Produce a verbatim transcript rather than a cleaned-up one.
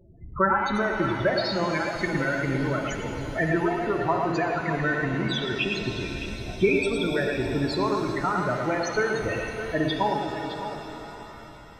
Craftsman is best-known African-American intellectual and director of Harvard's African-American Research Institute. Gates was arrested for disorderly conduct last Thursday at his home.